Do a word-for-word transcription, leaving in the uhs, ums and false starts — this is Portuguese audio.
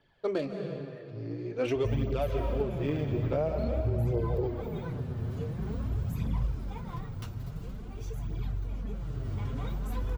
Também. E da jogabilidade boa dele, cara.